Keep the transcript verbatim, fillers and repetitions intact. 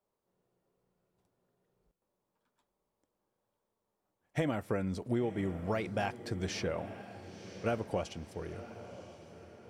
Hey, my friends, we will be right back to the show, but I have a question for you.